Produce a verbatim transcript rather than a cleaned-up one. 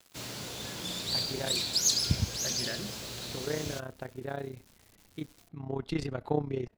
Taquirari. Taquirari. Novena, Taquirari. Y muchísima cumbia.